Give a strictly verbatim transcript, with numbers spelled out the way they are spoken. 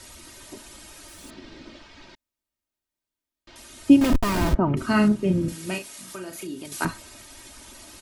ที่มันตาสองข้างเป็นไม่คนละสีกันปะ